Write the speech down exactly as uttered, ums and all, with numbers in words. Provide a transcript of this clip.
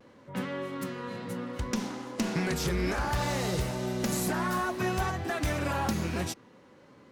Начинай забывать номера.